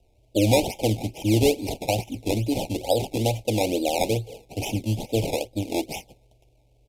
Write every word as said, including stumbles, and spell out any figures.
Emacs konzipiere ist fast identisch mit ausgemachter Marmelade verschiedenster Sorten Obst.